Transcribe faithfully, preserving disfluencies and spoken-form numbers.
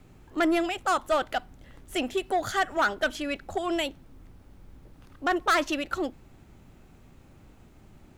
มันยังไม่ตอบโจทย์กับสิ่งที่กูคาดหวังกับชีวิตคู่ในบั้นปลายชีวิตของ